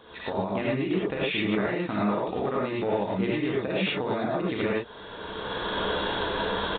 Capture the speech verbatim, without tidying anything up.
вполне неделю теж является народ, обранный Богом. Я видел теж, коли-небудь євреї